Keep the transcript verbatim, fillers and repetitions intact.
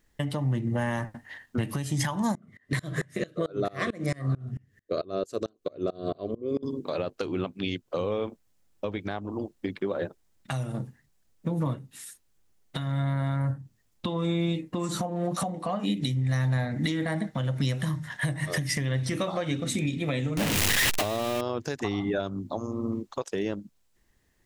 cho mình và về quê sinh sống thôi. Ước mơ Gọi là khá là nhàn. gọi là sao ta? Gọi là ông muốn gọi là tự lập nghiệp ở ở Việt Nam đúng không? Kiểu kiểu vậy ạ. Ờ, đúng rồi. À, tôi tôi không không có ý định là là đi ra nước ngoài lập nghiệp đâu. Ờ. Thực sự là chưa có bao giờ có suy nghĩ như vậy luôn á. Ờ, thế thì um, ông có thể um,